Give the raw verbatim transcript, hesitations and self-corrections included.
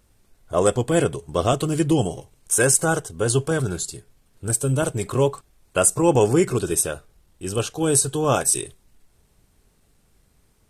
Але попереду багато невідомого. Це старт без упевненості, нестандартний крок та спроба викрутитися із важкої ситуації.